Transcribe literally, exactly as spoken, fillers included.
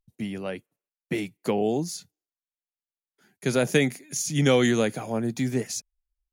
be like big goals. Because I think, you know, you're like, I want to do this.